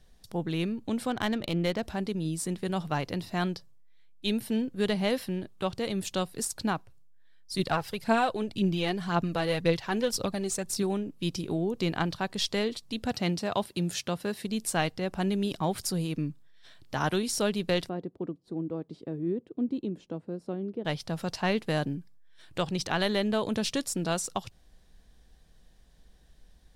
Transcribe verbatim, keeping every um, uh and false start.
Problem und von einem Ende der Pandemie sind wir noch weit entfernt. Impfen würde helfen, doch der Impfstoff ist knapp. Südafrika und Indien haben bei der Welthandelsorganisation W T O den Antrag gestellt, die Patente auf Impfstoffe für die Zeit der Pandemie aufzuheben. Dadurch soll die weltweite Produktion deutlich erhöht und die Impfstoffe sollen gerechter verteilt werden. Doch nicht alle Länder unterstützen das, auch